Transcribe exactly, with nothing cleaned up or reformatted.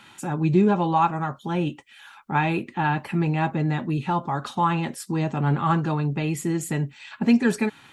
Uh, we do have a lot on our plate, right, uh, coming up, and that we help our clients with on an ongoing basis. And I think there's going to